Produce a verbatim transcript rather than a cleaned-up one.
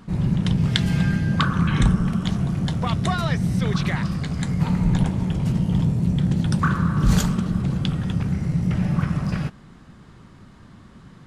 Попалась, сучка!